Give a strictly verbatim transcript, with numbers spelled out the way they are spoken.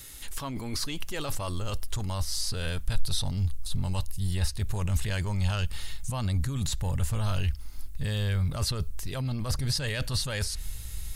framgångsrikt i alla fall att Thomas Pettersson, som har varit gäst i podden flera gånger här, vann en guldspade för det här. Eh, alltså ett, ja men vad ska vi säga, ett av Sveriges